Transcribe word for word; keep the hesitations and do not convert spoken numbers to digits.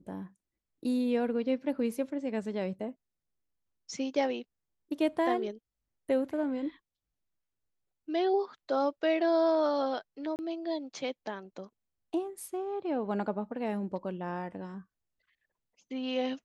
Ta. Y Orgullo y Prejuicio, por si acaso ya viste. Sí, ya vi, ¿Y qué tal? también. ¿Te gusta también? Me gustó, pero no me enganché tanto. ¿En serio? Bueno, capaz porque es un poco larga. Sí, es